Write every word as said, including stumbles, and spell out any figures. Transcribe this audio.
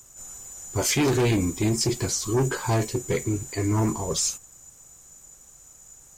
Bei viel Regen dehnt sich das Rückhaltebecken enorm aus.